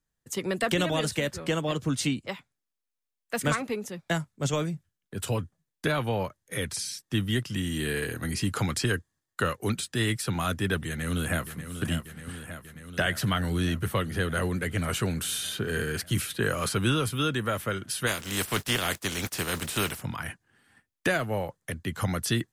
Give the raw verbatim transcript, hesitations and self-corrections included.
ting. Men der genoprettet skat, genoprettet politi. Ja, der skal Mas- mange penge til. Ja, hvad tror vi? Jeg tror, der hvor at det virkelig, øh, man kan sige, kommer til at gøre ondt, det er ikke så meget det, der bliver nævnet her, fordi der er ikke så mange ude i befolkningshavet, der er ondt af generationsskifte øh, og så videre og så videre. Det er i hvert fald svært lige at få direkte link til, hvad betyder det for mig. Der hvor at det kommer til